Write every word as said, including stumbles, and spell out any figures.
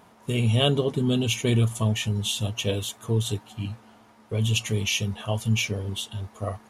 They handled administrative functions such as koseki, registration, health insurance, and property.